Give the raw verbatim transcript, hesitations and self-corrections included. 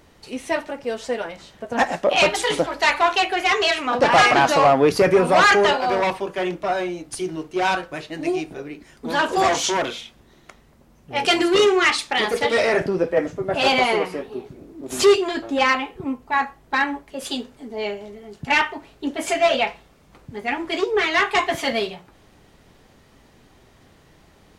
Isso serve para quê? Os ceirões? Para trans... é, é, para, é, para, para transportar qualquer coisa à mesma. Até para a praça lá, isso é Deus ao forno, Deus ao forno, querem pão e tecido no tiar, vai gente aqui para abrir. Os alforjes. É quando iam às praças. Era tudo a pé, mas depois mais tarde passou a ser tudo. Tecido no tiar, um bocado de pano, assim, de, de, de trapo, em passadeira. Mas era um bocadinho mais larga que a passadeira.